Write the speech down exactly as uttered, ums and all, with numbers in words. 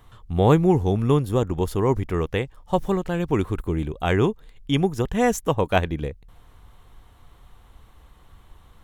মই মোৰ home loan যোৱা দুবছৰৰ ভিতৰতে সফলতাৰে পৰিশোধ কৰিলোঁ আৰু ই মোক যথেষ্ট সকাহ দিলে।